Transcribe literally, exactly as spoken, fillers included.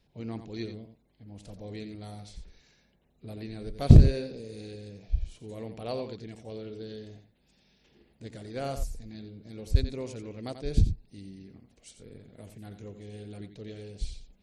Hoy no han podido, ¿no? Hemos tapado bien las, las líneas de pase, eh, su balón parado, que tiene jugadores de, de calidad en, el, en los centros, en los remates, y bueno, pues, eh, al final creo que la victoria es,